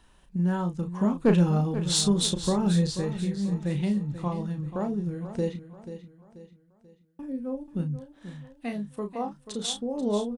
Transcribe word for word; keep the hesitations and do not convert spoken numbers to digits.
Now the crocodile was so surprised at hearing the hen call him brother that he cried open and forgot to swallow